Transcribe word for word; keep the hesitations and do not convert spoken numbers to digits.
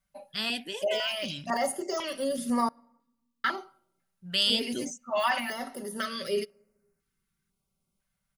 É verdade. É, parece que tem uns nomes que eles escolhem, né? Porque eles não. Eles